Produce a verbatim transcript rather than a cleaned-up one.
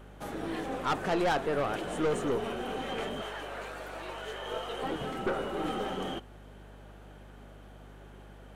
आप खाली आते रहो स्लो स्लो।